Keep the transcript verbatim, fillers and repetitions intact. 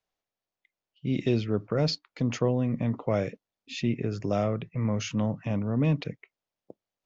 He is repressed, controlling and quiet; she is loud, emotional and romantic.